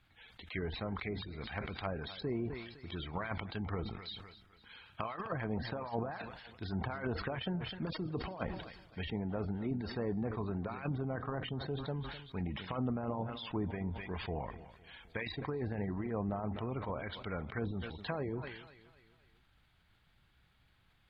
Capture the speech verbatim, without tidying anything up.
to cure some cases of hepatitis C, which is rampant in prisons. However, having said all that, this entire discussion misses the point. Michigan doesn't need to save nickels and dimes in our correctional system. We need fundamental, sweeping reform. Basically, as any real non-political expert on prisons will tell you,